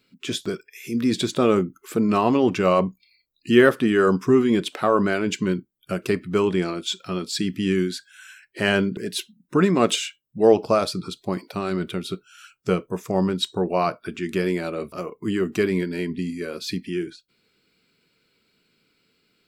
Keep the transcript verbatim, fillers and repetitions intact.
just that A M D's just done a phenomenal job year after year improving its power management uh, capability on its on its C P Us. And it's pretty much world-class at this point in time in terms of the performance per watt that you're getting out of uh, you're getting in A M D uh, C P Us.